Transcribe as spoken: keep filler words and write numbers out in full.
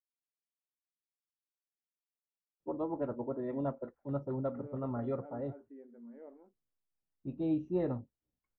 Por todo porque tampoco tenían una, per- una segunda persona mayor para eso. Al siguiente mayor, ¿no? ¿Y qué hicieron?